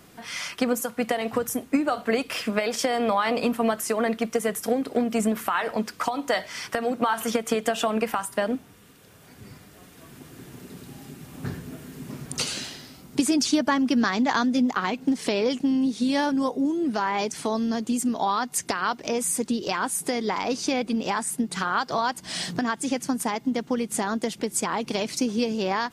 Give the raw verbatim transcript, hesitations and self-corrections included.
Gib uns doch bitte einen kurzen Überblick. Welche neuen Informationen gibt es jetzt rund um diesen Fall und konnte der mutmaßliche Täter schon gefasst werden? Wir sind hier beim Gemeindeamt in Altenfelden. Hier nur unweit von diesem Ort gab es die erste Leiche, den ersten Tatort. Man hat sich jetzt von Seiten der Polizei und der Spezialkräfte hierher